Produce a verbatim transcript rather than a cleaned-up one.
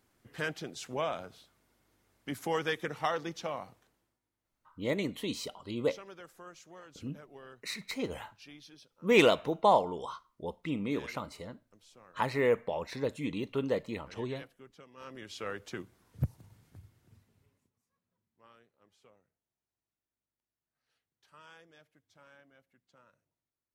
repentance was before they could hardly talk. 年龄最小的一位，嗯，是这个人。为了不暴露啊，我并没有上前，还是保持着距离蹲在地上抽烟。